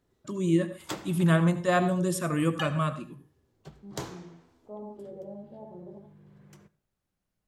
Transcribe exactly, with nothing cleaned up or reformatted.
tu vida y finalmente darle un desarrollo pragmático.